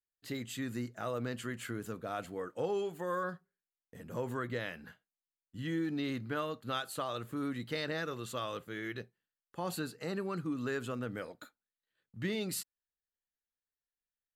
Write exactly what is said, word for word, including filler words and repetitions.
teach you the elementary truth of God's word over and over again. You need milk, not solid food. You can't handle the solid food. Paul says anyone who lives on the milk, being